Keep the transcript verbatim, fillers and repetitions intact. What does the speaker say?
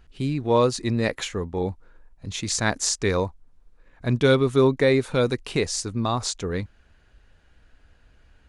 He was inexorable, and she sat still, and d'Urberville gave her the kiss of mastery.